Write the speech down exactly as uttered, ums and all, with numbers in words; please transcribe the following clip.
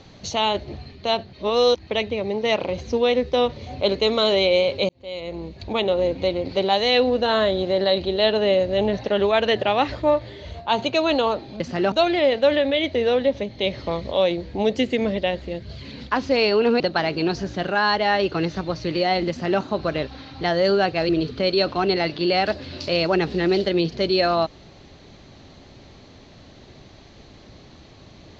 ya está todo prácticamente resuelto el tema de este, bueno de, de, de la deuda y del alquiler de, de nuestro lugar de trabajo. Así que bueno, doble, doble mérito y doble festejo hoy. Muchísimas gracias. Hace unos meses para que no se cerrara y con esa posibilidad del desalojo por el, la deuda que había el Ministerio con el alquiler, eh, bueno, finalmente el Ministerio